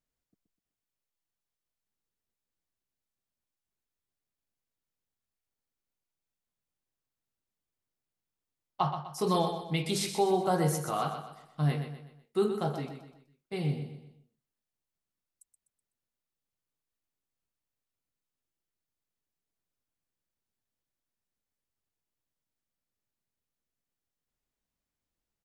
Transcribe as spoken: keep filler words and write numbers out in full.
あ、その、メキシコがですか？はい。文化といって、ええ、